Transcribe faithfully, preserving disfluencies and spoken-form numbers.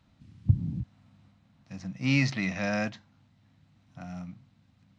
There's an easily heard um,